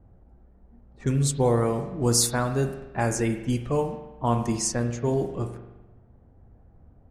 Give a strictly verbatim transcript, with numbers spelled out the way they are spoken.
Toomsboro was founded as a depot on the Central of